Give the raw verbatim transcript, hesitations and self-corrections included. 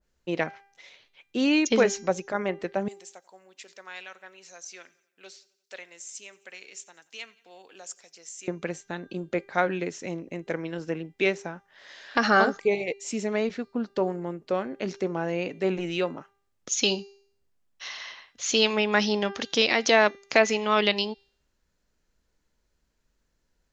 mirar. Y Sí, sí, pues sí. básicamente también destacó mucho el tema de la organización. Los trenes siempre están a tiempo, las calles siempre están impecables en, en términos de limpieza, Ajá, aunque sí se me dificultó un montón el tema de, del idioma. sí. Sí, me imagino, porque allá casi no hablan